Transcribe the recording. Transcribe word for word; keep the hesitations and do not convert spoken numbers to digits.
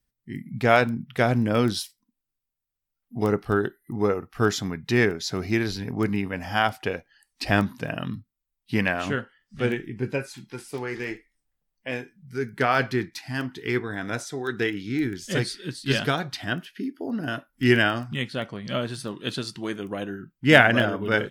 God, God knows what a per, what a person would do, so he doesn't wouldn't even have to tempt them, you know. Sure. But it, but that's that's the way they. And the God did tempt Abraham. That's the word they use. It's, it's like, it's, does yeah. God tempt people? No, you know. Yeah, exactly. No, it's just a, it's just the way the writer. Yeah, the I know, but